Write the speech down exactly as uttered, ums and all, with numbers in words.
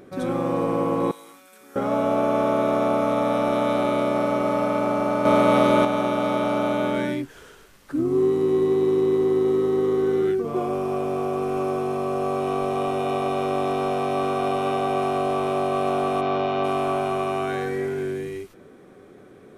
Don't cry. Goodbye.